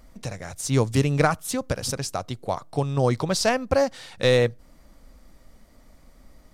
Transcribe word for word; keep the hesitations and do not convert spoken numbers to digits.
Ragazzi, io vi ringrazio per essere stati qua con noi come sempre. eh,